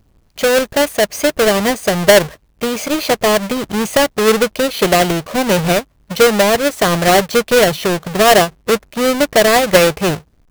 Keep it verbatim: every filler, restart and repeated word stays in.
चोल का सबसे पुराना संदर्भ तीसरी शताब्दी ईसा पूर्व के शिलालेखों में है, जो मौर्य साम्राज्य के अशोक द्वारा उत्कीर्ण कराए गए थे।